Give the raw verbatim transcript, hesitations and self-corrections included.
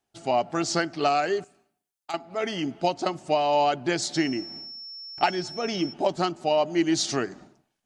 for our present life and very important for our destiny. And it's very important for our ministry.